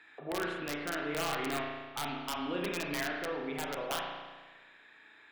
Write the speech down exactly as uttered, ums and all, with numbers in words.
worse than they currently are. You know, I'm, I'm living in America where we have it a lot